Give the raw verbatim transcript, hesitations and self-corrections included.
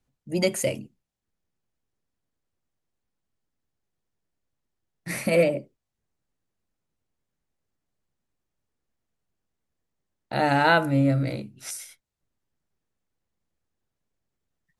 Vida que segue. É. Ah, amém, amém.